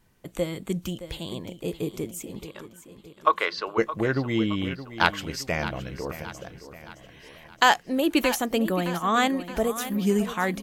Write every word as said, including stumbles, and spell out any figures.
the the deep pain it, it, it did seem to. Okay, so where, where do we actually stand on endorphins then? Uh, maybe there's something going on, but it's really hard